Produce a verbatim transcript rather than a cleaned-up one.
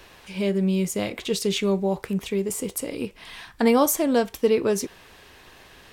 hear the music just as you're walking through the city. And I also loved that it was